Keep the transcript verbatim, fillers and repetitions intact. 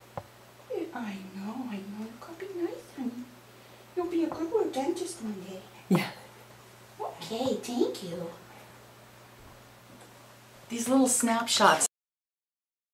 I know, I know. You've got to be nice, honey. You'll be a good little dentist one day. Yeah. Okay, thank you. These little snapshots